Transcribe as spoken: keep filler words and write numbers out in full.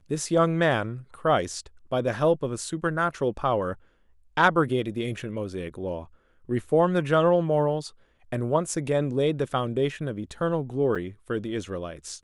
This young man, Christ, by the help of a supernatural power, abrogated the ancient Mosaic law, reformed the general morals, and once again laid the foundation of eternal glory for the Israelites.